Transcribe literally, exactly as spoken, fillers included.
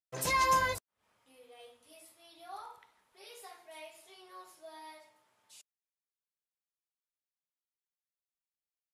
Do you like this video? Please subscribe Sreenu's World.